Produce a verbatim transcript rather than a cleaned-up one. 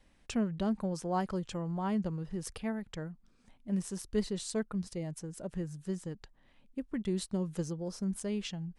Sheriff Duncan was likely to remind them of his character and the suspicious circumstances of his visit. It produced no visible sensation.